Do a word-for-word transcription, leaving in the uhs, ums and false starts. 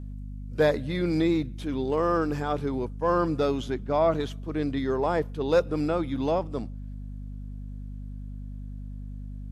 that you need to learn how to affirm those that God has put into your life, to let them know you love them.